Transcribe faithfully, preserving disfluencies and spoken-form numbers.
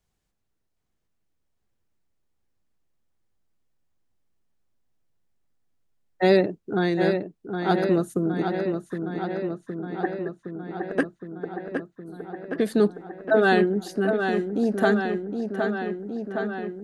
Evet, aynen. Evet, aynen. Akmasın, aynen. Akmasın, aynen. Akmasın, akmasın, akmasın, akmasın. Püf nokta vermişler. İyi tan, iyi tan, iyi tan.